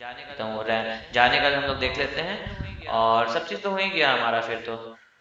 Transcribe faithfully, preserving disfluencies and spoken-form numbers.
जाने का हो रहा है, जाने का हम लोग देख लेते हैं। और सब चीज़ तो हो ही गया हमारा फिर तो